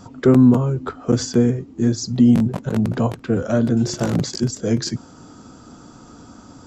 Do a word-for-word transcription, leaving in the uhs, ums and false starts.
Doctor Mark Hussey is Dean and Doctor Alan Sams is the Executive.